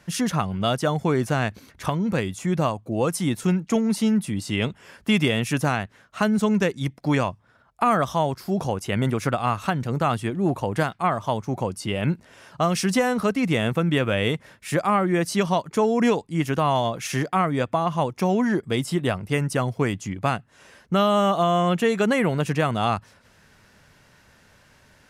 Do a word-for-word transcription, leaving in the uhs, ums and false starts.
市场呢将会在城北区的国际村中心举行，地点是在한성대 입구역二号出口前面就是了啊，汉城大学入口站二号出口前。嗯，时间和地点分别为十二月七号周六一直到十二月八号周日，为期两天将会举办。那呃，这个内容呢是这样的啊。